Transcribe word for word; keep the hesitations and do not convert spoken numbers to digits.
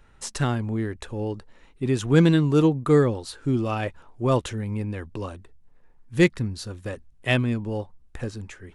This time, we are told, it is women and little girls who lie weltering in their blood, victims of that amiable peasantry.